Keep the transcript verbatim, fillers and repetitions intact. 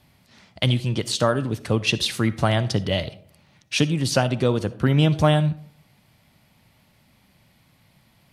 And you can get started with CodeShip's free plan today. Should you decide to go with a premium plan,